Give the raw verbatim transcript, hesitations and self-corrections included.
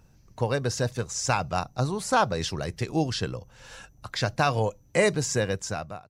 קורא בספר סבא, אז הוא סבא, יש אולי תיאור שלו. כשאתה רואה בסרט סבא,